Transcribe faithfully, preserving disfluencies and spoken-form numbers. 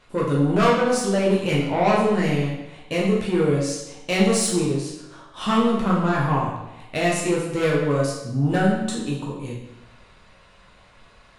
For the noblest lady in all the land, and the purest, and the sweetest, hung upon my heart, as if there was none to equal it.